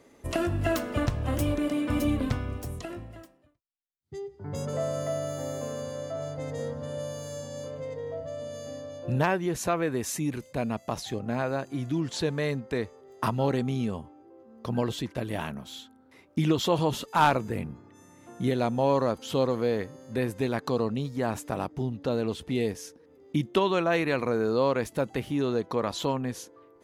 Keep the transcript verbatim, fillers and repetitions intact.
Nadie sabe decir tan apasionada y dulcemente «amore mío» como los italianos. Y los ojos arden, y el amor absorbe desde la coronilla hasta la punta de los pies, y todo el aire alrededor está tejido de corazones